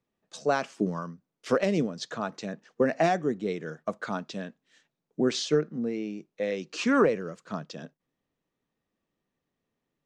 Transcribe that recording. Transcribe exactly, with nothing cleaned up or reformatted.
platform for anyone's content. We're an aggregator of content. We're certainly a curator of content.